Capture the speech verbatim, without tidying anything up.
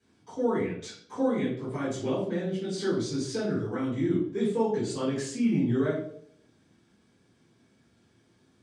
Corient. Corient provides wealth management services centered around you. They focus on exceeding your